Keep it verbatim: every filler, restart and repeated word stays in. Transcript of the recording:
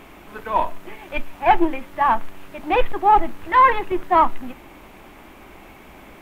The door. It's heavenly stuff. It makes the water gloriously soft.